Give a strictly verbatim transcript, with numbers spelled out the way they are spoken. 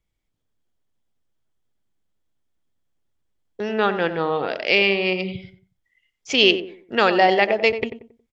No, no, no. Eh, sí, no, la, la de